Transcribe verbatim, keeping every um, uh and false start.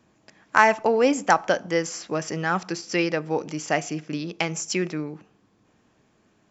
I have always doubted this was enough to sway the vote decisively and still do